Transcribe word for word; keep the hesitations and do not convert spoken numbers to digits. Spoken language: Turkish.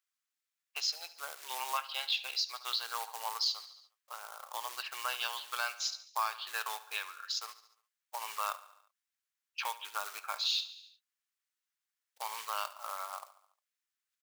Kesinlikle Nurullah Genç ve İsmet Özel'i okumalısın. Ee, onun dışında Yavuz Bülent Bakiler'i okuyabilirsin. Onun da çok güzel birkaç, onun da e,